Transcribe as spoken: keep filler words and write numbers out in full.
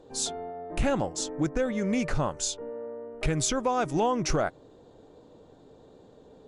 Camels, with their unique humps, can survive long treks.